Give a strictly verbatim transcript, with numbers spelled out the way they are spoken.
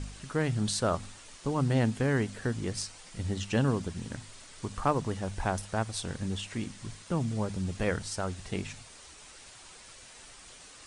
The Grey himself, though a man very courteous in his general demeanor, would probably have passed Vavasor in the street with no more than the barest salutation.